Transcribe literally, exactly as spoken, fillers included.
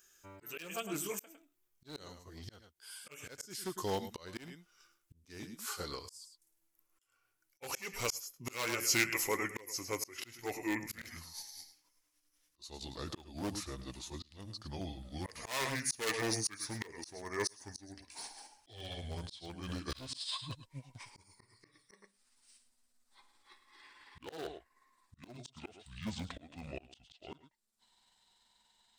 Soll ich anfangen? Willst du anfangen? Ja, ja, fange ich an. Okay. Herzlich willkommen bei den Gamefellas. Auch hier passt drei Jahrzehnte vor der Glotze tatsächlich noch irgendwie. Das war so ein alter Röhrenfernseher, das weiß ich ganz genau. Atari zweitausendsechshundert, das war meine erste Konsole. Oh Mann, das war ein N E S. Ja, wir haben uns gedacht, wir sind heute mal zu zweit.